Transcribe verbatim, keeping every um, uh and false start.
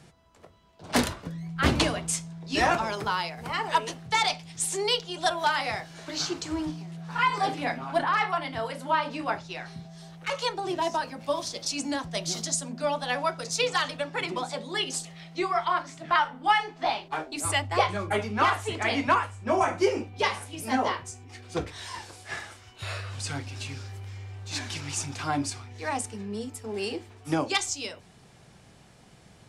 I knew it. You yeah. are a liar. Natalie. A pathetic, sneaky little liar. What is she doing here? I live here. What I want to know is why you are here. I can't believe I bought your bullshit. She's nothing. She's just some girl that I work with. She's not even pretty. Well, at least you were honest about one thing. I, you no, said that? Yes. No, I did not. Yes, he did. I did not. No, I didn't. Yes, he said no. that. Look, I'm sorry. Could you just give me some time so I... You're asking me to leave? No. Yes, you.